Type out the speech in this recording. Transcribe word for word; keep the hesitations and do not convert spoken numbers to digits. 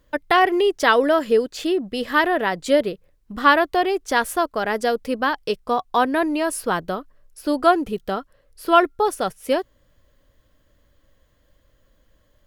କଟାର୍ନି ଚାଉଳ ହେଉଛି ବିହାର ରାଜ୍ୟରେ ଭାରତରେ ଚାଷ କରାଯାଉଥିବା ଏକ ଅନନ୍ୟ ସ୍ୱାଦ, ସୁଗନ୍ଧିତ, ସ୍ୱଳ୍ପ ଶସ୍ୟ ।